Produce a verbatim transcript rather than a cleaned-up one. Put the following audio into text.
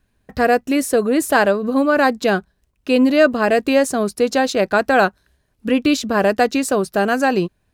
वाठारांतलीं सगळीं सार्वभौम राज्यां केंद्रीय भारतीय संस्थेच्या शेकातळा ब्रिटीश भारताचीं संस्थानां जालीं.